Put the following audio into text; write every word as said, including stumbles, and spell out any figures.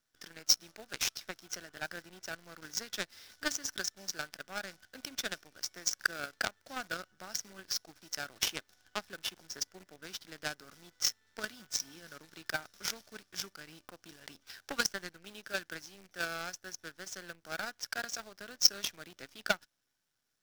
Trâneți din povești, fetițele de la grădinița numărul zece găsesc răspuns la întrebare în timp ce ne povestesc cap-coadă, basmul, scufița roșie. Aflăm și cum se spun poveștile de adormit părinții în rubrica Jocuri, jucării, copilării. Povestea de duminică îl prezintă astăzi pe Vesel Împărat, care s-a hotărât să își mărite fiica